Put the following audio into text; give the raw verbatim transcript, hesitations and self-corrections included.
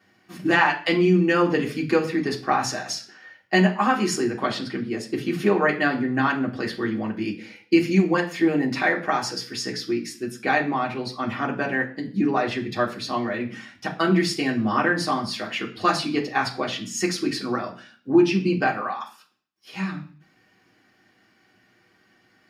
that, and you know that if you go through this process, and obviously the question is going to be yes, if you feel right now you're not in a place where you want to be, if you went through an entire process for six weeks that's guide modules on how to better utilize your guitar for songwriting, to understand modern song structure, plus you get to ask questions six weeks in a row, would you be better off? Yeah.